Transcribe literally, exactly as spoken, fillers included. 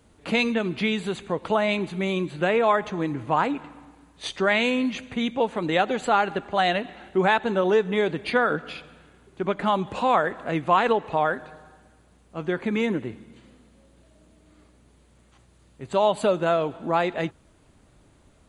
Kingdom, Jesus proclaims, means they are to invite strange people from the other side of the planet who happen to live near the church to become part, a vital part, of their community. It's also, though, right, a